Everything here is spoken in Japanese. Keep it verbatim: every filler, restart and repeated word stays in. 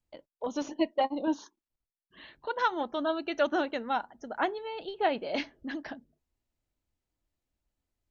おすすめってあります？コナンも大人向けっちゃ大人向けど、まあ、ちょっとアニメ以外で、なんか、